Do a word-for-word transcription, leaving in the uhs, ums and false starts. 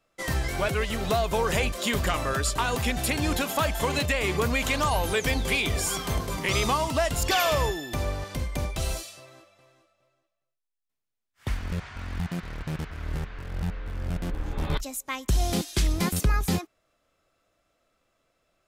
Whether you love or hate cucumbers, I'll continue to fight for the day when we can all live in peace. Beanie Mo, let's go! Just by taking a small step.